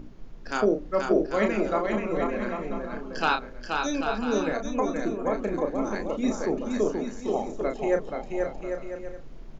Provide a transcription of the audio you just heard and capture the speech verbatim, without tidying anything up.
ผูกระบุไว้ในรัฐธรรมนูญครับครับซึ่งรัฐธรรมนูญเนี่ยต้องถือว่าเป็นกฎหมายที่สูงสุดของประเทศประเทศ